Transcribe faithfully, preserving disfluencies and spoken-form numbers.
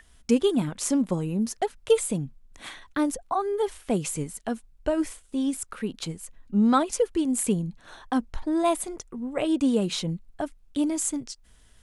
digging out some volumes of kissing. And on the faces of both these creatures might have been seen a pleasant radiation of innocent